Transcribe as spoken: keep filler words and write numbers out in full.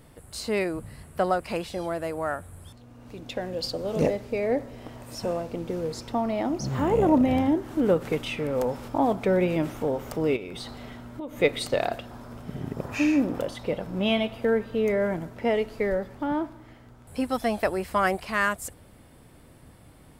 to the location where they were. If you turn just a little yep. bit here so I can do his toenails. Hi, little man. Look at you, all dirty and full of fleas. We'll fix that. Ooh, let's get a manicure here and a pedicure, huh? People think that we find cats